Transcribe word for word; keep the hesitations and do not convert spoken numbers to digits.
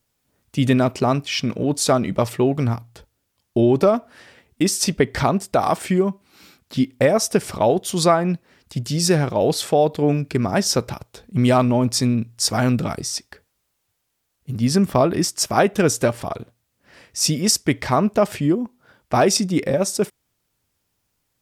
die den Atlantischen Ozean überflogen hat? Oder ist sie bekannt dafür, die erste Frau zu sein, die diese Herausforderung gemeistert hat, im Jahr neunzehnhundertzweiunddreißig? In diesem Fall ist zweiteres der Fall. Sie ist bekannt dafür, weil sie die erste